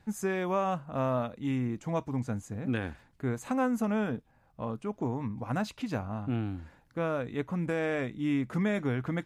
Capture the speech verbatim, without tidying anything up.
세와 아, 이 종합부동산세 네. 그 상한선을 어, 조금 완화시키자. 음. 그러니까 예컨대 이 금액을 금액